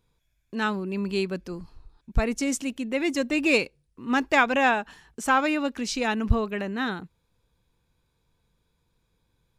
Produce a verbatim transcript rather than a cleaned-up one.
ನಾವು ನಿಮಗೆ ಇವತ್ತು ಪರಿಚಯಿಸಲಿಕ್ಕಿದ್ದೇವೆ. ಜೊತೆಗೆ ಮತ್ತೆ ಅವರ ಸಾವಯವ ಕೃಷಿಯ ಅನುಭವಗಳನ್ನು